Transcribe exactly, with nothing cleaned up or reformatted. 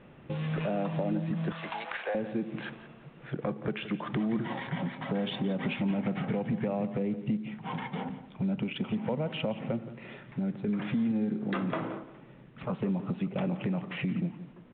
Äh, auf einer Seite eingefräset für etwa die Struktur. Also zuerst hier eben schon mega die Profi-Bearbeitung. Und dann tust du ein bisschen vorwärts arbeiten. Und dann wird es immer feiner und also ich mache es wie gerne noch ein bisschen nach Gefühl.